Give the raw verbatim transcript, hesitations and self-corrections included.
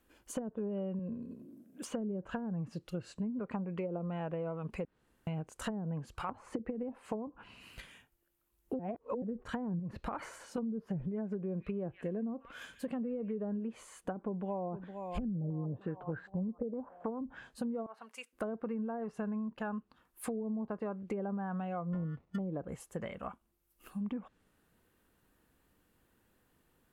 Säg att du är, säljer träningsutrustning. Då kan du dela med dig av en P D F med ett träningspass i P D F-form. Och är det ett träningspass som du säljer, alltså du är en P T eller något, så kan du erbjuda en lista på bra, bra hemmagjordsutrustning i P D F-form som jag som tittare på din livesändning kan få mot att jag delar med mig av min mailadress till dig då. Om du